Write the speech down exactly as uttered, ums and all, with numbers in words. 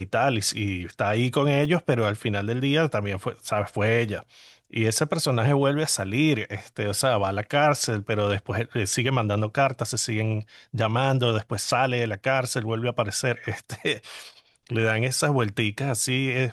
y tal, y, y está ahí con ellos, pero al final del día también fue, ¿sabes? Fue ella. Y ese personaje vuelve a salir, este, o sea, va a la cárcel, pero después eh, sigue mandando cartas, se siguen llamando, después sale de la cárcel, vuelve a aparecer, este, le dan esas vuelticas así, es